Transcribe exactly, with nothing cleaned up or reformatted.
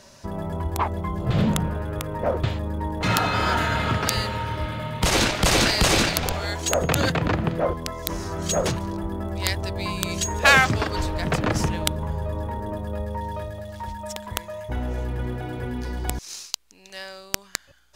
You have to be powerful, but you got to be slow. It's crazy. No.